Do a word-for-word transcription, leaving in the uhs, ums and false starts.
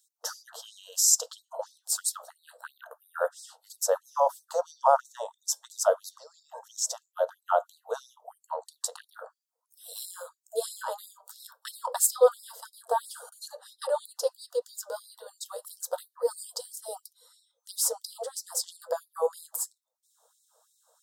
tricky sticky points or something like that where you can say, well, forgive me a lot of things because I was really invested in whether or not they will or won't get together. Yeah, yeah, I know. But you know, I still want to have fun with that. I don't want to take away people's ability to enjoy things, but I really do think there's some dangerous messaging about romance.